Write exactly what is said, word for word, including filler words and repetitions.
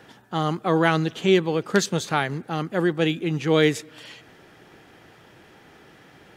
um, around the table at Christmas time. Um, everybody enjoys